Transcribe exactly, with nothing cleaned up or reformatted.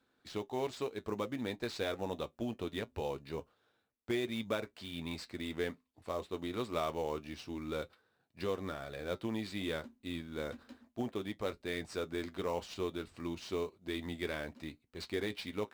di soccorso e probabilmente servono da punto di appoggio per i barchini, scrive Fausto Biloslavo oggi sul giornale. La Tunisia, il punto di partenza del grosso del flusso dei migranti. I pescherecci locali